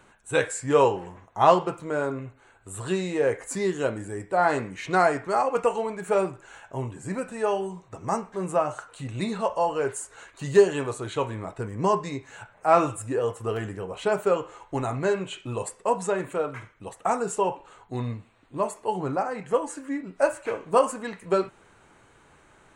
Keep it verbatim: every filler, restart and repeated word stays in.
sechs Jahre arbeitet man, Zrie, Kzire, Miseitein, Mischneit, man arbeitet auch um in die Feld. Und die siebente Jahr, da meint man sagt, ki li ha'oretz, ki yerim was euch shovim atem imodi, als geehrt der Heiliger Beschefer, und ein Mensch lost ob sein Feld, lost alles ob, und lost auch mit Leid, wer sie will, Efker, wer sie will,